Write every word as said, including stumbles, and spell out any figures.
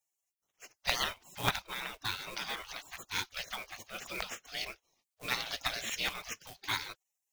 Fälle fordert man unter anderem Verstaatlichung der Großindustrien und ein Legalisierungsprogramm